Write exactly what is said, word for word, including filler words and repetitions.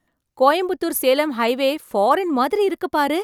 Coimbatore Salem highway foreign மாதிரி இருக்கு பாரு!